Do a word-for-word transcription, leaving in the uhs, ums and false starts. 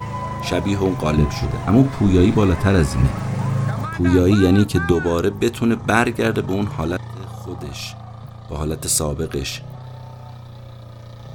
شبیه اون قالب شده، اما پویایی بالاتر از اینه. پویایی یعنی که دوباره بتونه برگرده به اون حالت خودش، به حالت سابقش.